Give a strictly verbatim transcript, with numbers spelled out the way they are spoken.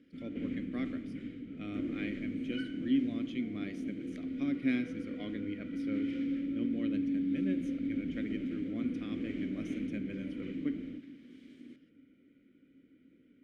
called Work in Progress. Um, I am just relaunching my Snippet Stop podcast. These are all going to be episodes no more than ten minutes. I'm going to try to get through one topic in less than ten minutes really quickly.